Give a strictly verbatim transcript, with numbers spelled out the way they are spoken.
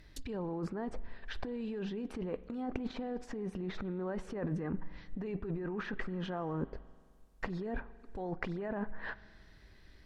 Успела узнать, что ее жители не отличаются излишним милосердием, да и поберушек не жалуют. Кьер, Пол Кьера